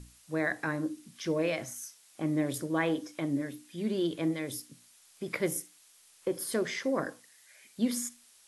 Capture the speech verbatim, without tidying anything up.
where I'm joyous and there's light and there's beauty and there's, because it's so short. You